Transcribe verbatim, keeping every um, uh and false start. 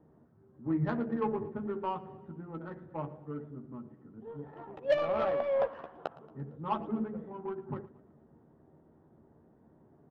We have a deal with Tinderbox to do an Xbox version of Munchkin. It's, all right. It's not moving forward quickly.